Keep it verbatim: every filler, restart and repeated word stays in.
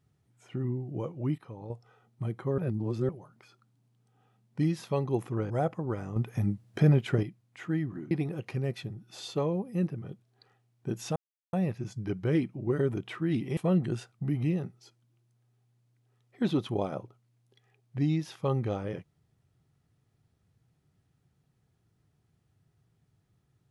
through what we call mycorrhizal networks. These fungal threads wrap around and penetrate tree roots, creating a connection so intimate that scientists debate where the tree fungus begins. Here's what's wild. These fungi